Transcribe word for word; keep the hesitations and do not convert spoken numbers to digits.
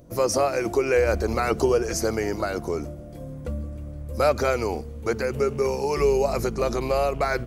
فصائل كلياتهم مع القوى الإسلامية مع الكل. ما كانوا بيقولوا وقف إطلاق النار بعد